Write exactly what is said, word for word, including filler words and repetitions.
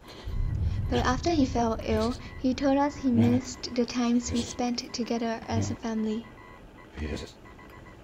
But after he fell ill, he told us he missed the times we spent together as a family. Yes.